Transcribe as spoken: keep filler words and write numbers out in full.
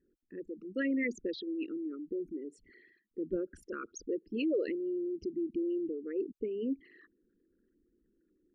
as a designer, especially when you own your own business, the buck stops with you and you need to be doing the right thing.